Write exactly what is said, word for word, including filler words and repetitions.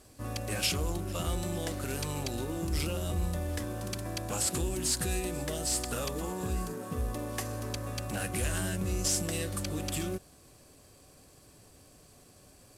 Я шел по мокрым лужам, по скользкой мостовой, ногами снег утюг.